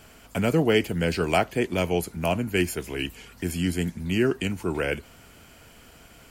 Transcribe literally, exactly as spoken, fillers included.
Another way to measure lactate levels non-invasively is using near-infrared